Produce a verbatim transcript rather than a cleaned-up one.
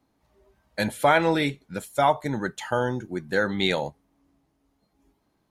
And finally the falcon returned with their meal.